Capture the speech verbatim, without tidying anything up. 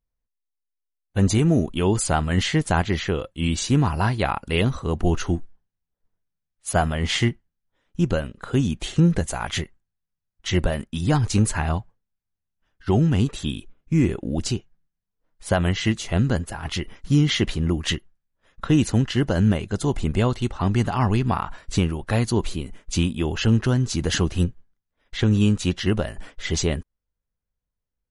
本节目由散文诗杂志社与喜马拉雅联合播出。散文诗，一本可以听的杂志，纸本一样精彩哦。融媒体阅无界，散文诗全本杂志音视频录制，可以从纸本每个作品标题旁边的二维码进入该作品及有声专辑的收听，声音及纸本实现